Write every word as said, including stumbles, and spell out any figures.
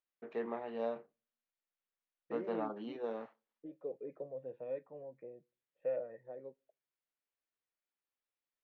porque hay más allá, pues, de la Sí, y, vida. y, co- y como se sabe como que, o sea, es algo